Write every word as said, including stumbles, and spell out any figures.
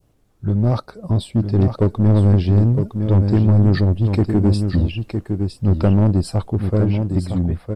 Le marque ensuite l'époque mérovingienne, dont témoignent aujourd'hui quelques vestiges, notamment des sarcophages exhumés.